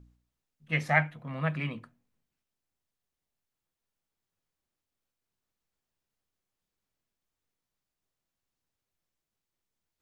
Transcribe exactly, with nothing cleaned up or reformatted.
Exacto, como una clínica.